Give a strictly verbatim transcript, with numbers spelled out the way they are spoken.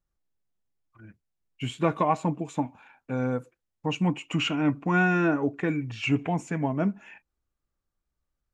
Ouais. Je suis d'accord à cent pour cent. Euh, Franchement, tu touches à un point auquel je pensais moi-même.